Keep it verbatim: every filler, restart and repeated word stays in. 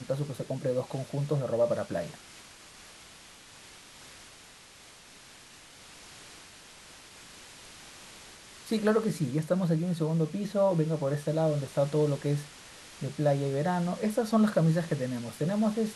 En caso que se compre dos conjuntos de ropa para playa. Sí, claro que sí, ya estamos aquí en el segundo piso, venga por este lado donde está todo lo que es de playa y verano. Estas son las camisas que tenemos. Tenemos